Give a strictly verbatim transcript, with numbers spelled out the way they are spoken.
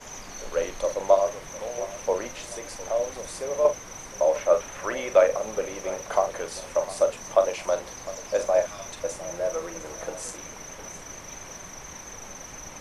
The rate of a mark of gold for each six pounds of silver, thou shalt free thy unbelieving carcass from such punishment as thy heart has never even conceived.